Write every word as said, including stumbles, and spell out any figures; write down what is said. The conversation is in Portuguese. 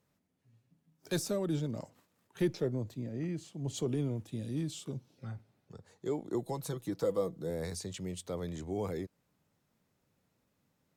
Esse é o original. Hitler não tinha isso, Mussolini não tinha isso. É. Eu, eu conto sempre que eu estava, é, recentemente estava em Lisboa, aí